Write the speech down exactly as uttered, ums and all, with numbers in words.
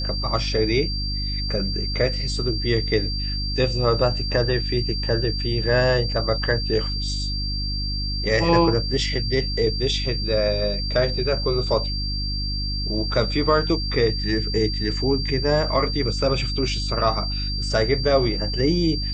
كان معاه الشاليه. كان كانت حصته كبيرة كده، تفضل بقى تتكلم فيه تتكلم فيه لغاية لما الكارت يخلص. يعني احنا كنا اه. بنشحن نت- بنشحن آه، الكارت ده كل فترة. وكان في برضه ك- تليف- آه، تليفون كده أرضي، بس أنا ما شفتوش الصراحة، بس عجبني أوي. هتلاقيه